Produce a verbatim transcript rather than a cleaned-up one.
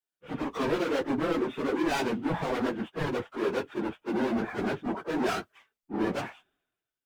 في القاهرة الاعتداء الإسرائيلي على الدوحة والذي استهدف قيادات فلسطينية من حماس مجتمعة لبحث